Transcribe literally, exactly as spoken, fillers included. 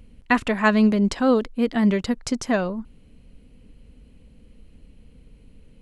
After having been towed, it undertook to tow.